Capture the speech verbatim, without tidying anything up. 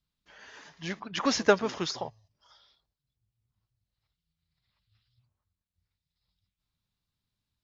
Du coup, du coup, c'était un peu frustrant.